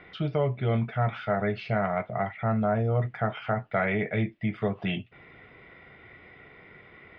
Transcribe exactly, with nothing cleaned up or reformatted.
swyddogion carchar eu lladd a rhannau o'r carchardai eu difrodi.